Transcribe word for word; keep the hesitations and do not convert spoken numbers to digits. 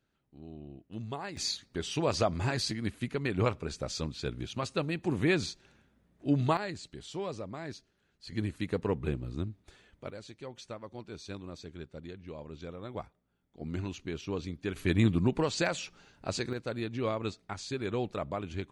O, o mais, pessoas a mais significa melhor prestação de serviço, mas também, por vezes, o mais, pessoas a mais, significa problemas, né? Parece que é o que estava acontecendo na Secretaria de Obras de Araranguá. Com menos pessoas interferindo no processo, a Secretaria de Obras acelerou o trabalho de recuperação